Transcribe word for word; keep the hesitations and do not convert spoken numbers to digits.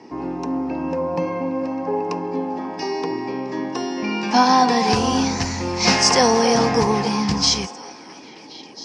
Poverty, still a golden ship.